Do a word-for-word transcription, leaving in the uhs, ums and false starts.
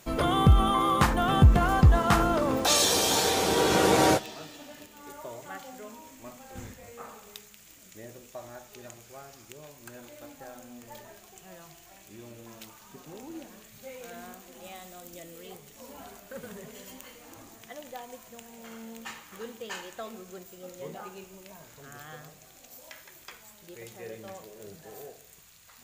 Meron pa nga silang kwan yung meron pa siyang ano? Yung sibuya. Ah, yan, onion rings. Anong gamit nung gunting? Ito, guguntingin yun. Guntingin mo yan. Ah. Hindi pa siya ito.